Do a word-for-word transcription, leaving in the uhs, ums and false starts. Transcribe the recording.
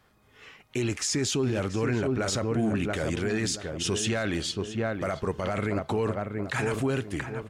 El exceso de ardor en la plaza pública y redes sociales para propagar rencor cala fuerte.